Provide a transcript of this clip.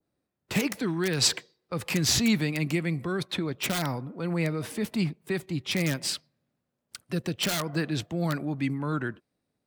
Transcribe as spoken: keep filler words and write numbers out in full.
take the risk of conceiving and giving birth to a child when we have a fifty-fifty chance that the child that is born will be murdered?